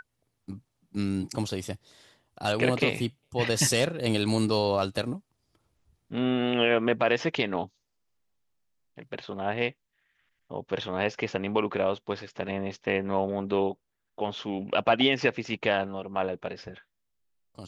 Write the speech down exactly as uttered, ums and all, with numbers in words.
¿Cómo se dice? ¿Algún Creo otro que tipo de ser en el mundo alterno? mm, eh, me parece que no. El personaje o personajes que están involucrados pues están en este nuevo mundo con su apariencia física normal al parecer.